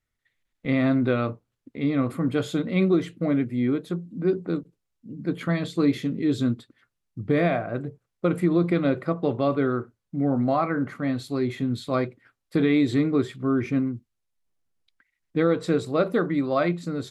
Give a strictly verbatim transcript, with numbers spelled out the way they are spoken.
And, uh, you know, from just an English point of view, it's a the, the, the translation isn't bad. But if you look in a couple of other more modern translations, like today's English version, there it says, "Let there be lights in the